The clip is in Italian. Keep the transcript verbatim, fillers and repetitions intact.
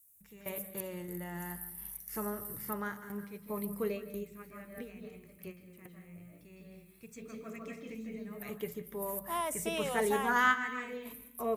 che è il, insomma, insomma anche con i colleghi insomma, dell'ambiente, che, cioè, che, che c'è qualcosa che strino e che si può, Eh che si sì, può lo sai. salivare o